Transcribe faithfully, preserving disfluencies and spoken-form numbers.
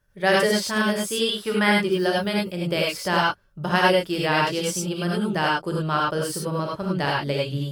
ꯔꯥꯖꯁꯊꯥꯟ ꯑꯁꯤ human development indexed ꯚꯥꯔꯠꯀꯤ ꯔꯥꯖ꯭ꯌꯁꯤꯡꯒꯤ ꯃꯅꯨꯡꯗ ꯀꯨꯟꯃꯥꯄꯜ ꯁꯨꯕ ꯃꯐꯝꯗ ꯂꯩꯔꯤ꯫